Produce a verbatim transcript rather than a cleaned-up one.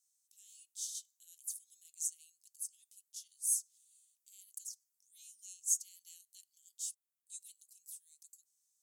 page. Uh, it's from a magazine, but there's no pictures, and it doesn't really stand out that much. You went looking through the cookbook.